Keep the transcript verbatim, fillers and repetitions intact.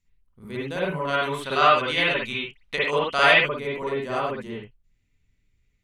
ਵਿੰਦਰ ਹੁਣਾਂ ਨੂੰ ਸਲਾਹ ਵਧੀਆ ਲੱਗੀ ਤੇ ਉਹ ਤਾਏ ਬੱਗੇ ਕੋਲੇ ਜਾ ਵੱਜੇ.